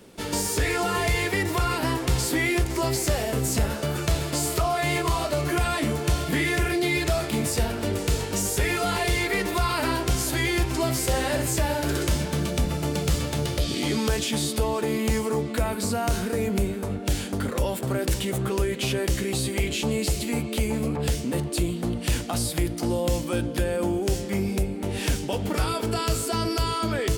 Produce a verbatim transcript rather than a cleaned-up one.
Сила і відвага, світло в серцях, стоїмо до краю, вірні до кінця. Сила і відвага, світло в серцях. І меч історії в руках загримів, кров предків кличе крізь вічність віків. Не тінь, а світло веде у бій, бо правда за нами.